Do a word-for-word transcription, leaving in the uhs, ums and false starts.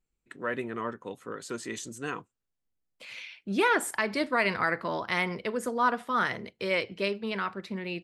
writing an article for Associations Now. Yes, I did write an article, and it was a lot of fun. It gave me an opportunity